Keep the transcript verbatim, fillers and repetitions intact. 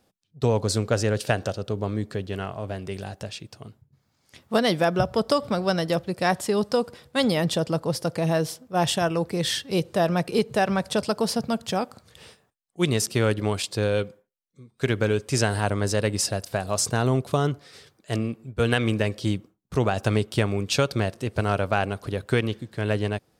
dolgozunk azért, hogy fenntarthatóban működjön a, a vendéglátás itthon. Van egy weblapotok, meg van egy applikációtok. Mennyien csatlakoztak ehhez vásárlók és éttermek? Éttermek csatlakozhatnak csak? Úgy néz ki, hogy most uh, körülbelül tizenháromezer regisztrált felhasználónk van. Ebből nem mindenki próbálta még ki a Munchot, mert éppen arra várnak, hogy a környékükön legyenek